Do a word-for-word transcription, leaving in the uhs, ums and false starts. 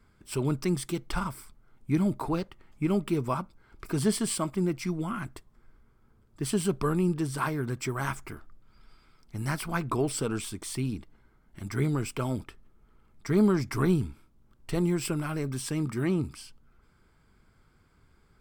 So when things get tough, you don't quit, you don't give up, because this is something that you want. This is a burning desire that you're after. And that's why goal setters succeed and dreamers don't. Dreamers dream. Ten years from now, they have the same dreams.